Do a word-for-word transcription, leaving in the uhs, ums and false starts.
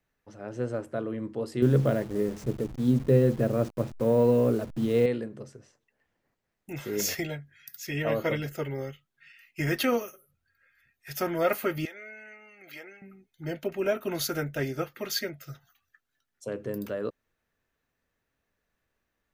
O sea, haces hasta lo imposible para que se te quite, te raspas todo, la piel, entonces. Sí, sí, la, sí mejor el estornudar. Y de hecho, estornudar fue bien, bien, bien popular con un setenta y dos por ciento. setenta y dos.